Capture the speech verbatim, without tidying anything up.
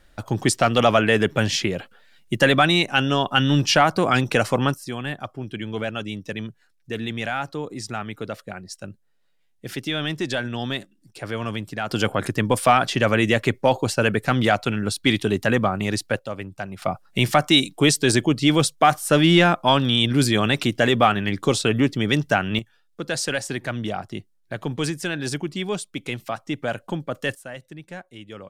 conquistando la Valle del Panjshir. I talebani hanno annunciato anche la formazione appunto di un governo ad interim dell'Emirato Islamico d'Afghanistan. Effettivamente già il nome, che avevano ventilato già qualche tempo fa, ci dava l'idea che poco sarebbe cambiato nello spirito dei talebani rispetto a vent'anni fa. E infatti questo esecutivo spazza via ogni illusione che i talebani nel corso degli ultimi vent'anni potessero essere cambiati. La composizione dell'esecutivo spicca infatti per compattezza etnica e ideologica.